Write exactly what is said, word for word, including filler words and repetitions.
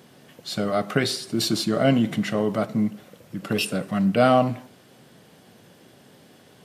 So I press, this is your only control button, you press that one down,